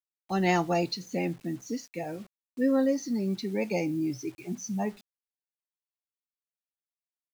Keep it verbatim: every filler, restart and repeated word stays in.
On our way to San Francisco, we were listening to reggae music and smoking.